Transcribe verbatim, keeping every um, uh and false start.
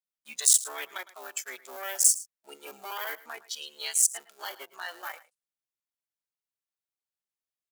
You destroyed my poetry, Doris, when you marred my genius and blighted my life.